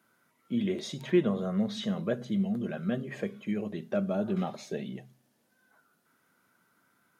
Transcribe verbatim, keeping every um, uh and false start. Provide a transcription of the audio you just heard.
Il est situé dans un ancien bâtiment de la Manufacture des tabacs de Marseille.